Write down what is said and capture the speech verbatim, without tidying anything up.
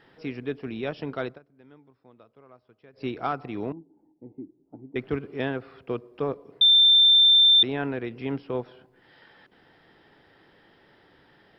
județului Iași în calitate de membru fondator al Asociației Atrium, Arhitecture and Totalitarian Regimes of